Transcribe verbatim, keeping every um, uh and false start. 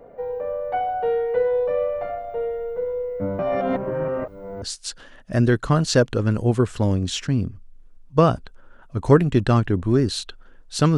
and their concept of an overflowing stream. But, according to Doctor Buist, some of